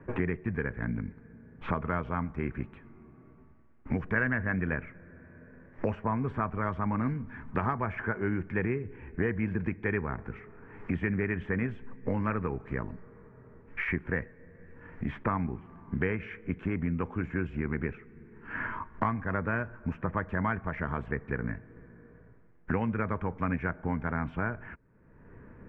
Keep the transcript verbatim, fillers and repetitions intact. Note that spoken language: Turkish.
Gereklidir efendim. Sadrazam Tevfik. Muhterem efendiler, Osmanlı sadrazamının daha başka öğütleri ve bildirdikleri vardır. İzin verirseniz onları da okuyalım. Şifre: İstanbul beş iki bin dokuz yüz yirmi bir. Ankara'da Mustafa Kemal Paşa Hazretlerine. Londra'da toplanacak konferansa